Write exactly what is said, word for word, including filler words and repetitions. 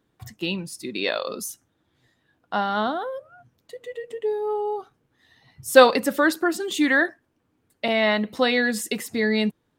game studios. Um, doo, doo, doo, doo, doo. So it's a first-person shooter, and players experience